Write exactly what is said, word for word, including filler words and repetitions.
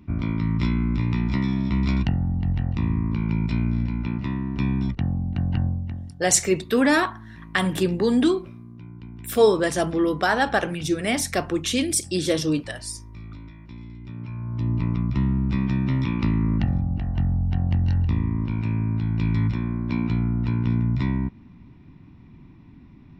L'escriptura en Kimbundu fou desenvolupada per missioners caputxins i jesuïtes.